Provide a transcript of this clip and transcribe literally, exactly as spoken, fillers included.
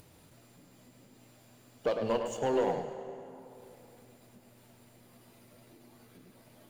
but not for long.